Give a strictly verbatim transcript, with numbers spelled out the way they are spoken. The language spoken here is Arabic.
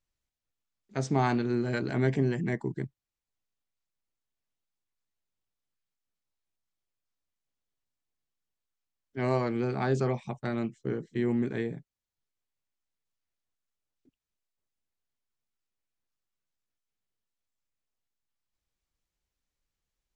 اسمع عن ال- الاماكن اللي هناك وكده. اه لا، عايز اروحها فعلا في, في يوم من الايام.